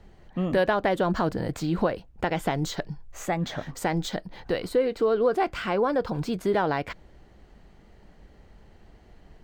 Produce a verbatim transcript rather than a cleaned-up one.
得到带状疱疹的机会大概三成，三成，三成。对，所以说如果在台湾的统计资料来看，